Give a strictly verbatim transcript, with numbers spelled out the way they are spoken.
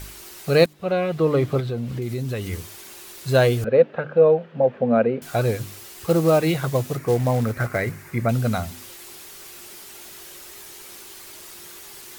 रेडफोरा दलैफोरजों दैदेनजायो, जाय रेड थाखोआव मावफुंआरि आरो फोरबोआरि हाबाफोरखौ मावनो थाखाय बिबान गोनां।